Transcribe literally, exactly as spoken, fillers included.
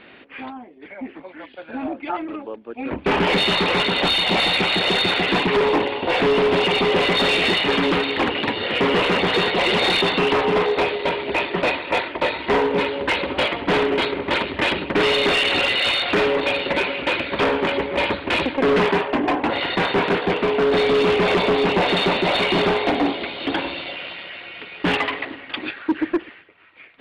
Sai! Non chiamo!